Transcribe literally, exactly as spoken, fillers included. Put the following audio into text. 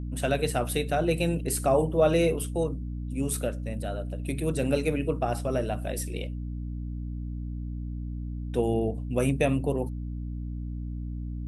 धर्मशाला के हिसाब से ही था, लेकिन स्काउट वाले उसको यूज करते हैं ज्यादातर क्योंकि वो जंगल के बिल्कुल पास वाला इलाका है इसलिए। तो वहीं पे हमको रोक